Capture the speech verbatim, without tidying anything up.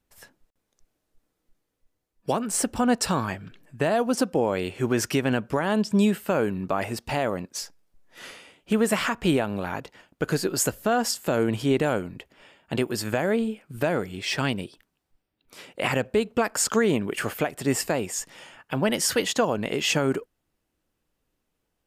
Once upon a time, there was a boy who was given a brand new phone by his parents. He was a happy young lad because it was the first phone he had owned, and it was very, very shiny. It had a big black screen which reflected his face, and when it switched on, it showed